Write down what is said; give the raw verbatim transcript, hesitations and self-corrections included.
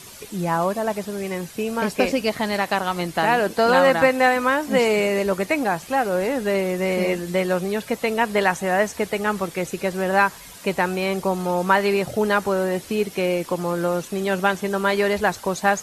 Y ahora la que se me viene encima... Esto que, sí que genera carga mental. Claro, todo Laura. Depende además de, de lo que tengas, claro, ¿eh? de, de, sí. de los niños que tengas, de las edades que tengan, porque sí que es verdad que también como madre viejuna puedo decir que como los niños van siendo mayores, las cosas